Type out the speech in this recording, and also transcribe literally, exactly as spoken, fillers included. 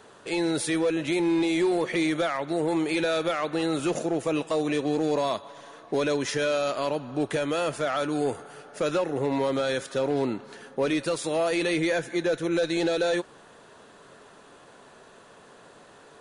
الإنس والجن يوحي بعضهم إلى بعض زخرف القول غرورا ولو شاء ربك ما فعلوه فذرهم وما يفترون ولتصغى إليه أفئدة الذين لا يؤمنون